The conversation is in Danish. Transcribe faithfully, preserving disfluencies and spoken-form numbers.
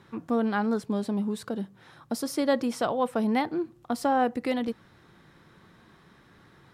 på en anderledes måde, som jeg husker det. Og så sætter de sig over for hinanden, og så begynder de